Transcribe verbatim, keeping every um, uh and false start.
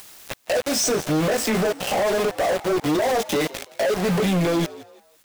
Ever since Messi went Haaland about with lost it, everybody knows